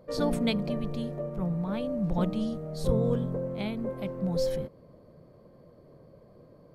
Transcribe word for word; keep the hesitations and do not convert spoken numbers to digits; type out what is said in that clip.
of negativity from mind, body, soul and atmosphere.